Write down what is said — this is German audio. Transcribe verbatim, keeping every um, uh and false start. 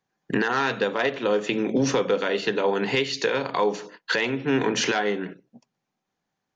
Nahe der weitläufigen Uferbereiche lauern Hechte auf Renken und Schleien.